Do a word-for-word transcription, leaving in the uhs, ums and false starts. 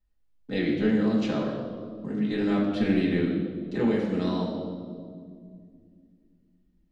maybe during your lunch hour, whenever you get an opportunity to get away from it all.